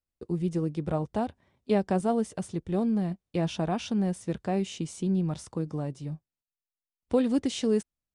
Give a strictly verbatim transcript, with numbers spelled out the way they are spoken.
увидела Гибралтар и оказалась ослепленная и ошарашенная сверкающей синей морской гладью. Поль вытащила из